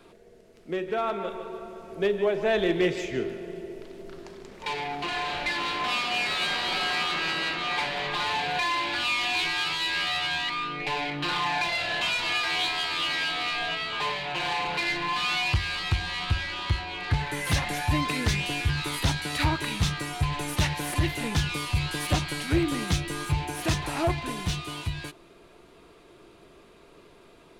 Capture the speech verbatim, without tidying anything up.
Mesdames, Mesdemoiselles et Messieurs,